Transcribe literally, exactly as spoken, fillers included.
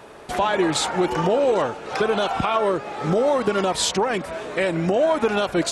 Fighters with more than enough power, more than enough strength, and more than enough experience.